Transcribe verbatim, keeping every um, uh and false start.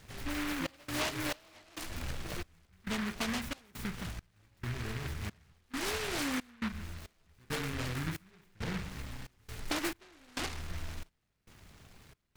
donde está la suavecita.